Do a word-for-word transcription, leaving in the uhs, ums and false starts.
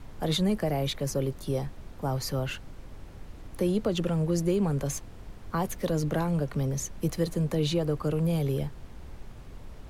Ar žinai, ką reiškia solitie? Klausiu aš. Tai ypač brangus deimantas, atskiras brangakmenis, įtvirtintas žiedo karūnėlyje.